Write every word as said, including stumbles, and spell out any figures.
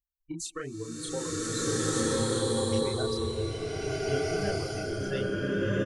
In spring, when the swallows tree has no, you know what they say.